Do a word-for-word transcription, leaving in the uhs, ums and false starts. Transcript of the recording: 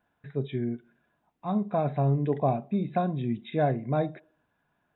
テスト中。アンカーサウンドカー ピーさんじゅういちアイ マイク